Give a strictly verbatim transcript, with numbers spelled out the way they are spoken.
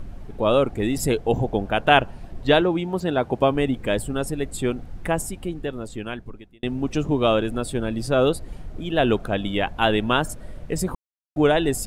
Ecuador, que dice, ojo con Qatar. Ya lo vimos en la Copa América, es una selección casi que internacional porque tiene muchos jugadores nacionalizados y la localía. Además, ese jugador es